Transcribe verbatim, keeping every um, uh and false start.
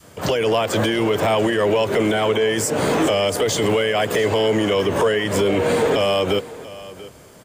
Played a lot to do with how we are welcomed nowadays, uh, especially the way I came home, you know, the parades and uh, the